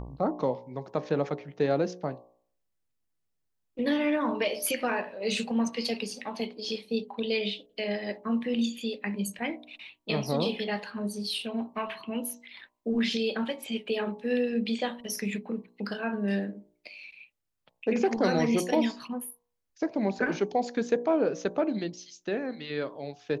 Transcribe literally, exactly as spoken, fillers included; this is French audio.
D'accord. Donc, tu as fait la faculté à l'Espagne. Non, non, non, ben, tu sais quoi, euh, je commence petit à petit. En fait, j'ai fait collège, euh, un peu lycée en Espagne, et ensuite j'ai Mhm. fait la transition en France, où j'ai, en fait, c'était un peu bizarre parce que du coup, le programme, euh, le programme Exactement, en je Espagne et en pense. France, Exactement. Je hein? pense que c'est pas, c'est pas le même système et en fait,